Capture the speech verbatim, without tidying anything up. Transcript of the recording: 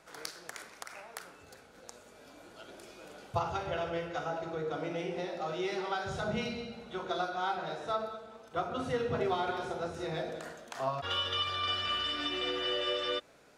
पाथाखेड़ा में कला की कोई कमी नहीं है और ये हमारे सभी जो कलाकार हैं सब डब्ल्यू सी एल परिवार के सदस्य हैं। और